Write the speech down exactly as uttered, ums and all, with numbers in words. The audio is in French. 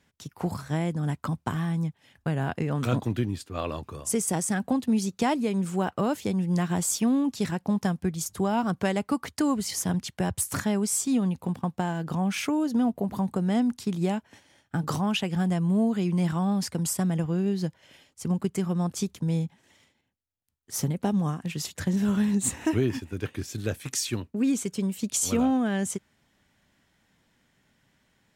qui courrait dans la campagne. Voilà. Et on raconte une histoire, là encore. C'est ça, c'est un conte musical, il y a une voix off, il y a une narration qui raconte un peu l'histoire, un peu à la Cocteau, parce que c'est un petit peu abstrait aussi, on n'y comprend pas grand-chose, mais on comprend quand même qu'il y a un grand chagrin d'amour et une errance comme ça malheureuse. C'est mon côté romantique, mais ce n'est pas moi, je suis très heureuse. Oui, c'est-à-dire que c'est de la fiction. Oui, c'est une fiction, voilà. euh, c'est